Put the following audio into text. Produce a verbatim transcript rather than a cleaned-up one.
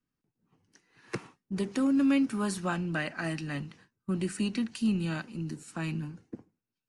The tournament was won by Ireland, who defeated Kenya in the final.